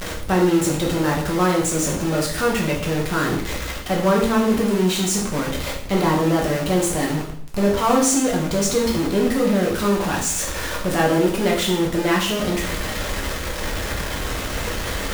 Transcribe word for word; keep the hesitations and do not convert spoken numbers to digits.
by means of diplomatic alliances of the most contradictory kind, at one time with the Venetian support, and at another against them, in a policy of distant and incoherent conquests, without any connection with the national interest.